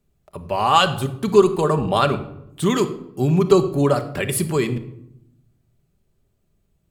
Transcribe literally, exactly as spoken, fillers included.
అబ్బా జుట్టు కొరుక్కోవడం మాను. చూడు ఉమ్ముతో కూడా తడిసిపోయింది.